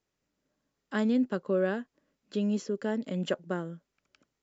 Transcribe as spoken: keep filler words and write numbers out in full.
Onion Pakora Jingisukan and Jokbal